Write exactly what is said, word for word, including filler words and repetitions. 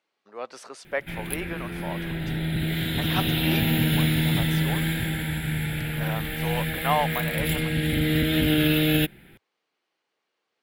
Und du hattest Respekt vor Regeln und vor Autorität. Dann kam die Baby-Generation. Ähm, so, genau, meine Eltern.